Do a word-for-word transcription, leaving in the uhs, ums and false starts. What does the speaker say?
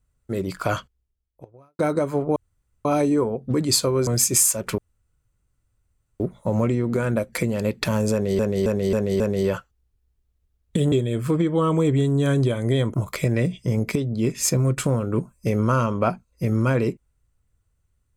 Amerika. Obwagaagavu bwayo bugisoboza ensi ssatu omuli Uganda, Kenya ne Tanzania. Engine evubibwamu ebyennyanja ng'empukene, enkejje, ssemutundu, emmamba, emmale